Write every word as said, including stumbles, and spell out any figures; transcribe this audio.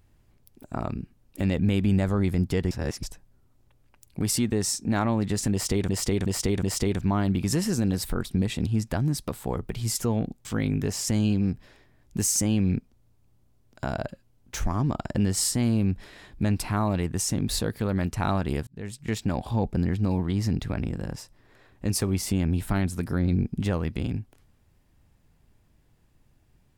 um, and it maybe never even did exist. We see this not only just in a state of a state of a state of a state of mind, because this isn't his first mission. He's done this before, but he's still freeing the same, the same uh, trauma and the same mentality, the same circular mentality of there's just no hope and there's no reason to any of this. And so we see him. He finds the green jelly bean.